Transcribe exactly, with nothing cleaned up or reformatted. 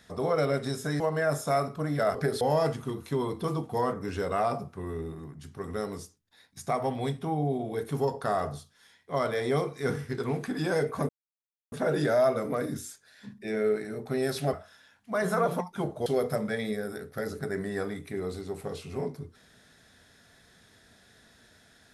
Ela disse aí, ameaçado por I A. O código, que o, todo o código gerado por, de programas estava muito equivocados. Olha, eu, eu, eu não queria contrariá-la, mas eu, eu conheço uma. Mas ela falou que o pessoa também eh, faz academia ali, que às vezes eu faço junto.